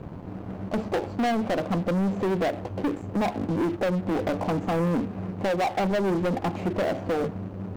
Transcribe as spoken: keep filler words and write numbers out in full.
A spokesman for the company said that tickets not be returned to a consignee for whatever reason are treated as sold.